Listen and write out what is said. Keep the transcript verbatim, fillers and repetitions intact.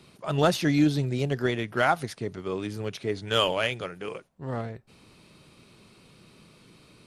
unless you're using the integrated graphics capabilities, in which case, no, I ain't going to do it. Right.